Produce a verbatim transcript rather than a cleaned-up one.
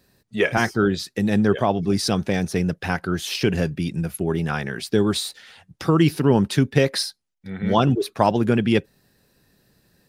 Yes. Packers, and then there are yeah. probably some fans saying the Packers should have beaten the forty-niners. There was Purdy threw them two picks. Mm-hmm. One was probably going to be a